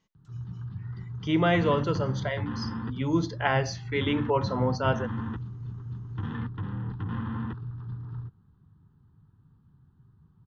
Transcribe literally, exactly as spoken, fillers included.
Keema is also sometimes used as filling for samosas and